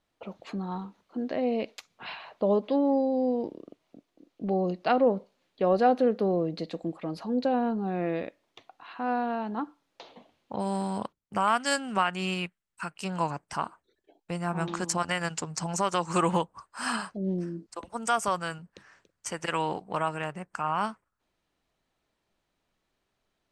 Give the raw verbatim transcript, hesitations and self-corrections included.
그렇구나. 근데 너도 뭐 따로 여자들도 이제 조금 그런 성장을 하나? 어, 나는 많이 바뀐 것 같아. 왜냐하면 그 아, 전에는 좀 정서적으로 음, 좀 혼자서는 제대로 뭐라 그래야 될까?